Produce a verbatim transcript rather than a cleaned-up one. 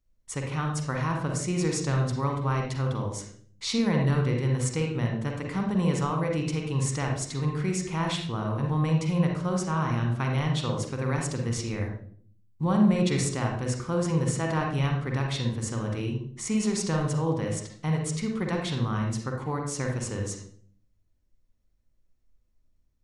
accounts for half of Caesarstone's worldwide totals. Sheeran noted in the statement that the company is already taking steps to increase cash flow and will maintain a close eye on financials for the rest of this year. One major step is closing the Sedat Yam production facility, Caesarstone's oldest, and its two production lines for quartz surfaces.